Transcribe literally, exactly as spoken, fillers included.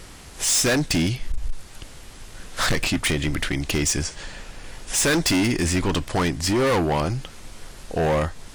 centi, I keep changing between cases, centi is equal to zero point zero one or